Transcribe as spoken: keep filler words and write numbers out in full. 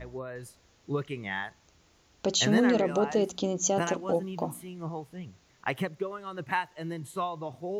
Почему не работает кинотеатр Окко?